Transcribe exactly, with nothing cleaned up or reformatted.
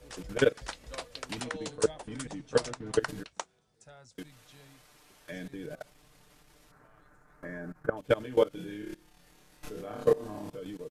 is this. You need to be, perfect, you need to be perfectly aware and do that. And don't tell me what to do, because I'm going to tell you what